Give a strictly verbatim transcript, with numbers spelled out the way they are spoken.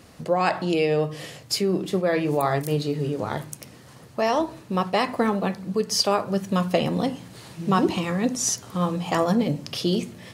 brought you to, to where you are and made you who you are? Well, my background would start with my family, mm-hmm. my parents, um, Helen and Keith.